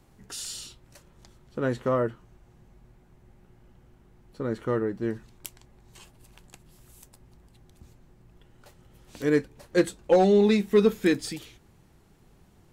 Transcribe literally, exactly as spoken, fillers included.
It's a nice card. It's a nice card right there. And it it's only for the Fitzy.